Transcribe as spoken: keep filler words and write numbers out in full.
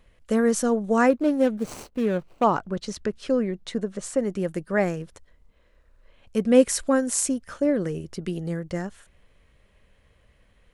There is a widening of the sphere of thought which is peculiar to the vicinity of the grave. It makes one see clearly to be near death.